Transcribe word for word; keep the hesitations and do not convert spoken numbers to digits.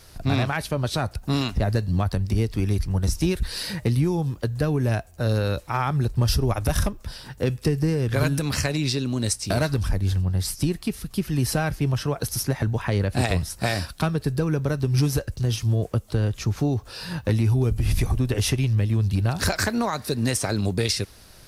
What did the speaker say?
أنا ما عادش فما شاطئ في عدد المعتمديات ولاية المنستير. اليوم الدولة عملت مشروع ضخم ابتدى ردم خليج المنستير ردم خليج المنستير كيف كيف اللي صار في مشروع استصلاح البحيرة في آه تونس. آه قامت الدولة بردم جزء تنجموا تشوفوه اللي هو في حدود عشرين مليون دينار. خلينا نوعد في الناس على المباشر